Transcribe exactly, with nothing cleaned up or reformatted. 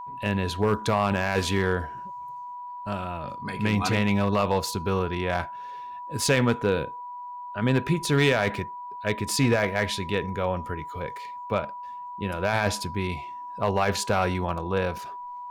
and is worked on as you're uh, maintaining money. A level of stability. Yeah. Same with the, I mean, the pizzeria, I could, I could see that actually getting going pretty quick, but you know, that has to be a lifestyle you want to live.